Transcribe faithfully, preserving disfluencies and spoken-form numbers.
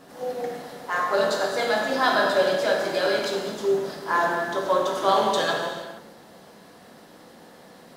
Kwa hiyo tukasema si haba tuelekee wateja wetu vitu tofauti tofauti na